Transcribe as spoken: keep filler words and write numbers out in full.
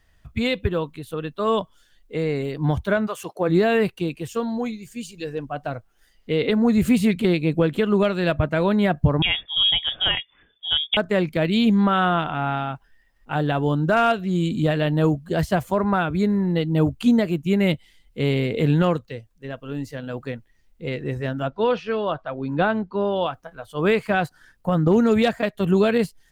pie, pero que sobre todo eh, mostrando sus cualidades que, que son muy difíciles de empatar. Eh, es muy difícil que, que cualquier lugar de la Patagonia, por más al carisma, a, a la bondad y, y a, la neu, a esa forma bien neuquina que tiene eh, el norte de la provincia de Neuquén. Eh, desde Andacollo hasta Huinganco, hasta Las Ovejas. Cuando uno viaja a estos lugares,